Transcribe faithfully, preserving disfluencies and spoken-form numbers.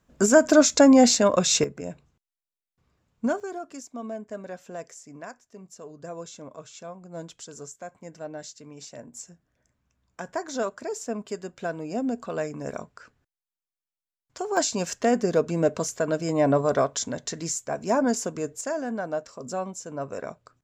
zatroszczenia się o siebie. Nowy rok jest momentem refleksji nad tym, co udało się osiągnąć przez ostatnie dwanaście miesięcy, a także okresem, kiedy planujemy kolejny rok. To właśnie wtedy robimy postanowienia noworoczne, czyli stawiamy sobie cele na nadchodzący nowy rok.